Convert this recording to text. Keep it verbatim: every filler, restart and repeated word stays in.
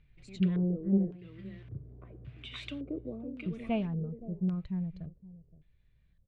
You don't know that. I just don't get why you say I must with an alternative.